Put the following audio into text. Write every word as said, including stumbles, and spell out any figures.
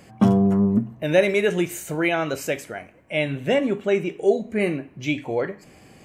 and then immediately three on the sixth string. And then you play the open G chord,